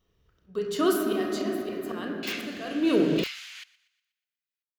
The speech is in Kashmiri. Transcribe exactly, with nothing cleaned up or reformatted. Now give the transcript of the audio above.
بہٕ چھُس یا چھَس یژھان ژٕ کر میوٗٹ